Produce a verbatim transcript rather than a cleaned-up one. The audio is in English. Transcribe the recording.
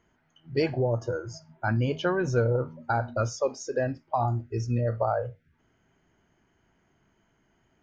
Big Waters, a nature reserve at a subsidence pond is nearby.